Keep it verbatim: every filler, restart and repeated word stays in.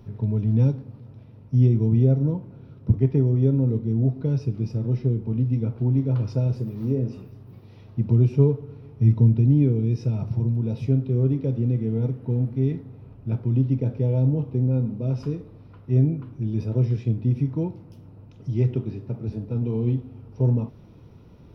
como el I N A C y el gobierno, porque este gobierno lo que busca es el desarrollo de políticas públicas basadas en evidencias. Y por eso el contenido de esa formulación teórica tiene que ver con que las políticas que hagamos tengan base en el desarrollo científico, y esto que se está presentando hoy forma